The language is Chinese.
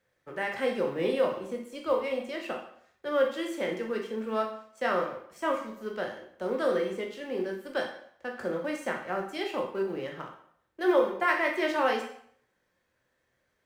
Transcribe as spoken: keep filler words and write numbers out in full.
大家看有没有一些机构愿意接手。那么之前就会听说像橡树资本等等的一些知名的资本，它可能会想要接手硅谷银行。那么我们大概介绍了一